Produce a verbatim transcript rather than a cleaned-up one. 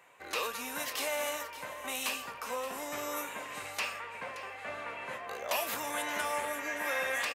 Lord, you have kept me close.